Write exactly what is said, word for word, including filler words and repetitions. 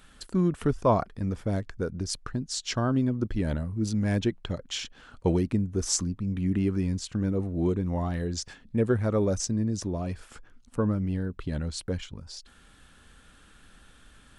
Food for thought in the fact that this Prince Charming of the piano, whose magic touch awakened the sleeping beauty of the instrument of wood and wires, never had a lesson in his life from a mere piano specialist.